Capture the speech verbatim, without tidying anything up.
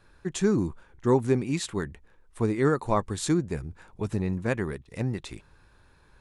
too drove them eastward, for the Iroquois pursued them with an inveterate enmity.